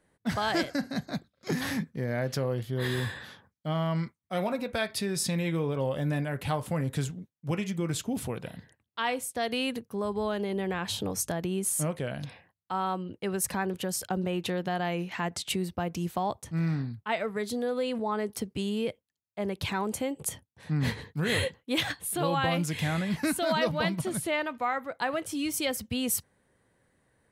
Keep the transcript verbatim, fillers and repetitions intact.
But yeah, I totally feel you. Um, I want to get back to San Diego a little and then or California, because what did you go to school for then? I studied global and international studies. Okay. Um, it was kind of just a major that I had to choose by default. Mm. I originally wanted to be an accountant. Mm, really? Yeah. So Low I, buns accounting? So I went to Santa Barbara. I went to U C S B